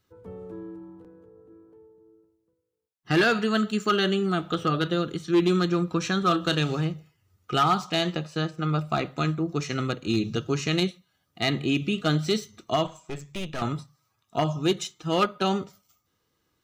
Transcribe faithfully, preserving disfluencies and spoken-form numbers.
Hello everyone, की for learning में आपका स्वागत है। और इस वीडियो में जो हम क्वेश्चन सॉल्व कर रहे हैं वो है class tenth exercise number five point two question number eight. The question is an AP consist of fifty terms of which third term